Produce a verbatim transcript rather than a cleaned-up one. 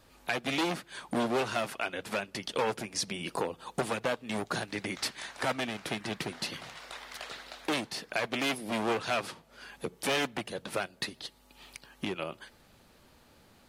I believe we will have an advantage, all things being equal, over that new candidate coming in twenty twenty-eight. I believe we will have a very big advantage, you know.